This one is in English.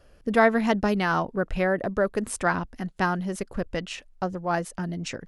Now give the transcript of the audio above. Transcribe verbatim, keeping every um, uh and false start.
The driver had by now repaired a broken strap and found his equipage otherwise uninjured.